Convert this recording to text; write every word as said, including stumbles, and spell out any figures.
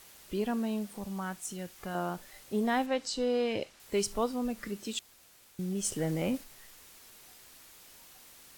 спираме информацията и най-вече да използваме критично мислене,